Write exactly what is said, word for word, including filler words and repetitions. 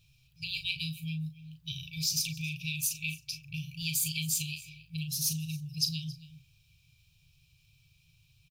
I know from uh, our sister podcast at uh, E S C Insight, and also some other work as well.